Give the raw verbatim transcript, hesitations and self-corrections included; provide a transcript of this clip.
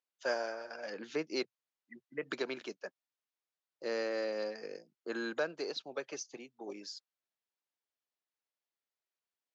فالفيد الكليب جميل جدًا. آآ الباند اسمه Backstreet Boys.